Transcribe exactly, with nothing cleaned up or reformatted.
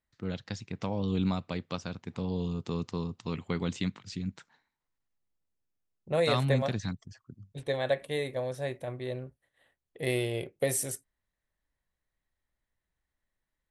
explorar casi que todo el mapa y pasarte todo, todo, todo, todo el juego al cien por ciento. No, y Estaba el muy tema, interesante ese juego. el tema era que, digamos, ahí también, eh, pues es